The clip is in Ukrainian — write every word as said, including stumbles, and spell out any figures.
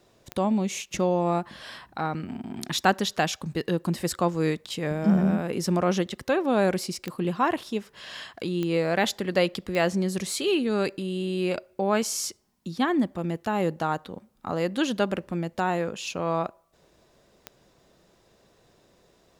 в тому, що ем, Штати ж теж конфісковують е, mm-hmm. і заморожують активи російських олігархів і решти людей, які пов'язані з Росією. І ось я не пам'ятаю дату, але я дуже добре пам'ятаю, що